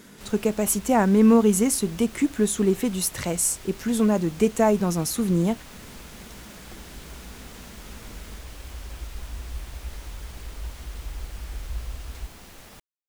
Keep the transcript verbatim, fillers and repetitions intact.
Notre capacité à mémoriser se décuple sous l'effet du stress, et plus on a de détails dans un souvenir,